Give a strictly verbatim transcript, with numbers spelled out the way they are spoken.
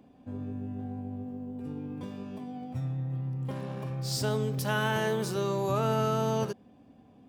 Sometimes the world